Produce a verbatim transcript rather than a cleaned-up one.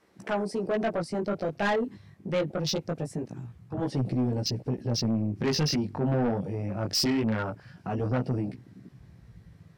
Está un cincuenta por ciento total del proyecto presentado. ¿Cómo se inscriben las, las empresas y cómo eh, acceden a, a los datos de